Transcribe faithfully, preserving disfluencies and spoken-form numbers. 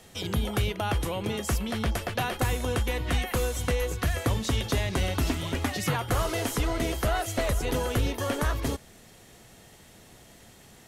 Any neighbor promised me that I will get the first taste from she Janet Tree. She say I promise you the first taste, you don't even have to